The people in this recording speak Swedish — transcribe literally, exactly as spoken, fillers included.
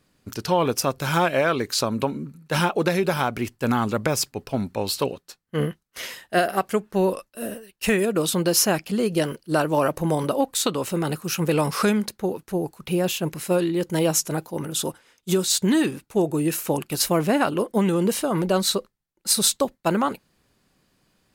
femtiotalet, så att det här är liksom de, det här, och det är ju det här britterna allra bäst på, pompa och ståt. Mm. Eh, apropå eh, köer då, som det säkerligen lär vara på måndag också då, för människor som vill ha en skymt på, på kortegen, på följet när gästerna kommer och så. Just nu pågår ju folkets farväl, och, och nu under förmiddagen så, så stoppade man